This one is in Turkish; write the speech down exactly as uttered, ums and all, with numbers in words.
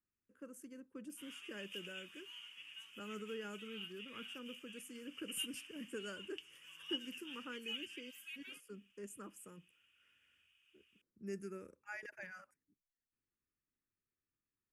karısı gelip kocasını şikayet ederdi. Ben adada yardıma gidiyordum. Akşam da kocası gelip karısını şikayet ederdi. Bütün mahallenin şeyi biliyorsun. Esnafsan. Nedir o? Aile hayatı.